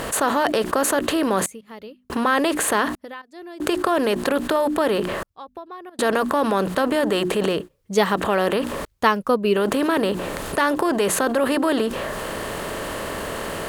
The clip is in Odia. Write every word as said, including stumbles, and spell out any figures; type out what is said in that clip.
ଶହ ଏକଷଠି ମସିହାରେ ମାନେକ୍‌ଶା ରାଜନୈତିକ ନେତୃତ୍ୱ ଉପରେ ଅପମାନଜନକ ମନ୍ତବ୍ୟ ଦେଇଥିଲେ, ଯାହାଫଳରେ ତାଙ୍କ ବିରୋଧୀମାନେ ତାଙ୍କୁ ଦେଶଦ୍ରୋହୀ ବୋଲି